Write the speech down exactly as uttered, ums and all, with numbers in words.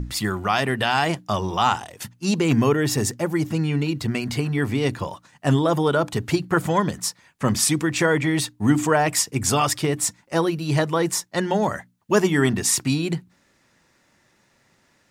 keeps your ride or die alive. eBay Motors has everything you need to maintain your vehicle and level it up to peak performance, from superchargers, roof racks, exhaust kits, L E D headlights, and more. Whether you're into speed,